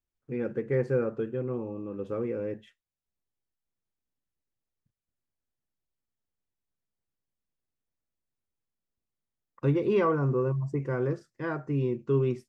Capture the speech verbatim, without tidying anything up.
Fíjate que ese dato yo no, no lo sabía, de hecho. Oye, y hablando de musicales, ¿a ti tuviste